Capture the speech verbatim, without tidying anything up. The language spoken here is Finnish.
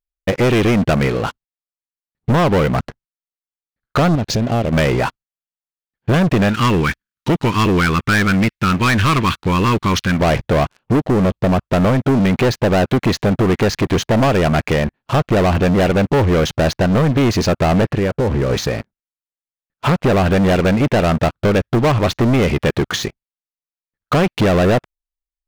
eri rintamilla. Maavoimat. Kannaksen armeija. Läntinen alue. Koko alueella päivän mittaan vain harvahkoa laukausten vaihtoa, lukuun ottamatta noin tunnin kestävää tykistön tulikeskitystä Marjamäkeen, Hatjalahdenjärven pohjoispäästä noin viisisataa metriä pohjoiseen. Hatjalahdenjärven itäranta todettu vahvasti miehitetyksi. Kaikkialla jat-